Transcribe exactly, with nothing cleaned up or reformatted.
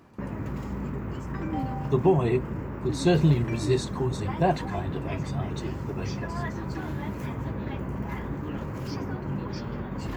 The boy could certainly resist causing that kind of anxiety for the baker.